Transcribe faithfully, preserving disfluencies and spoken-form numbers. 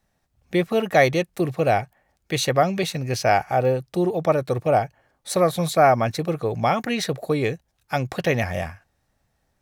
बेफोर गाइडेड टुरफोरा बेसेबां बेसेन गोसा आरो टुर अपारेटरफोरा सरासनस्रा मानसिफोरखौ माब्रै सोबख'यो, आं फोथायनो हाया!